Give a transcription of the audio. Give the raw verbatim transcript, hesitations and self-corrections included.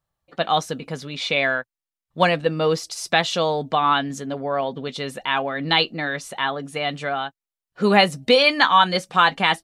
but also because we share one of the most special bonds in the world, which is our night nurse, Alexandra, who has been on this podcast